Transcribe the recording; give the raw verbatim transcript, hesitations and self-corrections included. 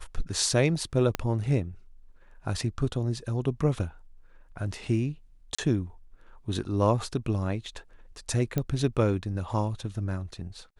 put the same spell upon him as he put on his elder brother, and he, too, was at last obliged to take up his abode in the heart of the mountains.